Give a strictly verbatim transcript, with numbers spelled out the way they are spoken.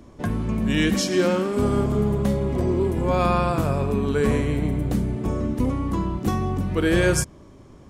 E te amo além. Presta